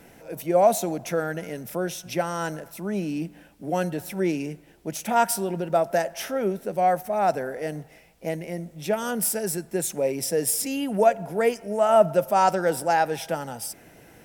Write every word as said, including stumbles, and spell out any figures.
If you also would turn in First John three, one to three, which talks a little bit about that truth of our Father. And, and, and John says it this way. He says, "See what great love the Father has lavished on us,